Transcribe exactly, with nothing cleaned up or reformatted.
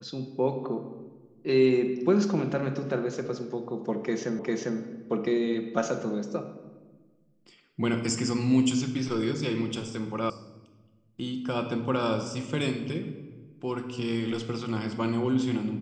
Pues un poco. Eh, ¿puedes comentarme tú, tal vez sepas un poco por qué se, qué se, por qué pasa todo esto? Bueno, es que son muchos episodios y hay muchas temporadas. Y cada temporada es diferente porque los personajes van evolucionando